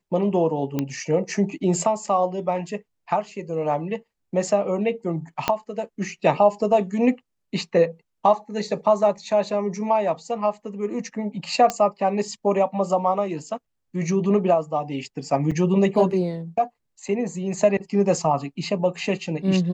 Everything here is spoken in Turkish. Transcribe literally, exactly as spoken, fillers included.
yapmanın doğru olduğunu düşünüyorum. Çünkü insan sağlığı bence her şeyden önemli. Mesela örnek veriyorum, haftada üç yani haftada günlük işte haftada işte pazartesi, çarşamba, cuma yapsan, haftada böyle üç gün ikişer saat kendine spor yapma zamanı ayırsan, vücudunu biraz daha değiştirsen, vücudundaki o Tabii. değişiklikler senin zihinsel etkini de sağlayacak. İşe bakış açını, Hı iş hı.